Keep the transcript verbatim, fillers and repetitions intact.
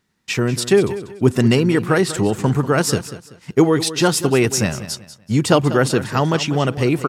Insurance too, with the Name Your Price tool from Progressive. It works just the way it sounds. You tell Progressive how much you want to pay for